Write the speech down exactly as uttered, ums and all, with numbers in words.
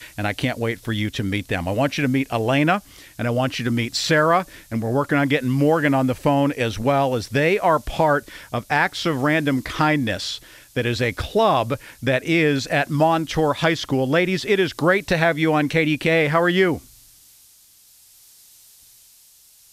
and I can't wait for you to meet them. I want you to meet Elena, and I want you to meet Sarah, and we're working on getting Morgan on the phone as well, as they are part of Acts of Random Kindness. That is a club that is at Montour High School. Ladies, it is great to have you on K D K A. How are you?